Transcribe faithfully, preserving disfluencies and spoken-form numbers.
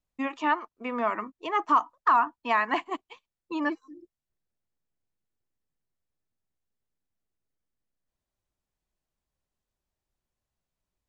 Gürken bilmiyorum. Yine tatlı da yani. Yine